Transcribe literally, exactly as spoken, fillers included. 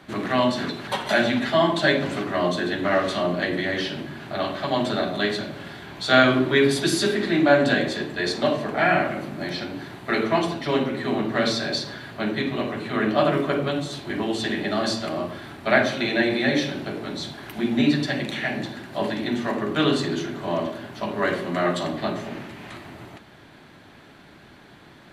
for granted, and you can't take them for granted in maritime aviation, and I'll come on to that later. So we've specifically mandated this, not for our information, but across the joint procurement process. When people are procuring other equipment, we've all seen it in iStar, but actually in aviation equipment, we need to take account of the interoperability that's required to operate from a maritime platform.